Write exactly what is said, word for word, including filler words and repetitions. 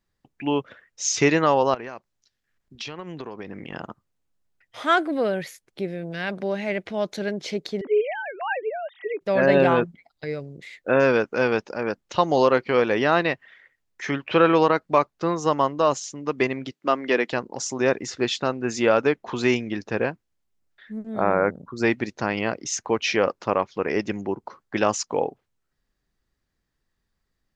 Mutlu, serin havalar ya. Canımdır o benim ya. Hogwarts gibi mi? Bu Harry Potter'ın çekildiği yer var ya, sürekli orada Evet, yağmur yağıyormuş. evet, evet, evet. Tam olarak öyle. Yani kültürel olarak baktığın zaman da aslında benim gitmem gereken asıl yer İsveç'ten de ziyade Kuzey İngiltere, Ee, Hmm. Kuzey Britanya, İskoçya tarafları, Edinburgh, Glasgow.